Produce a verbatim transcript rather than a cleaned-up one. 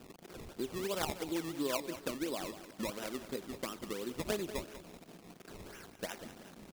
This is what happens when you grow up and spend your life never having to take responsibility for anything. That's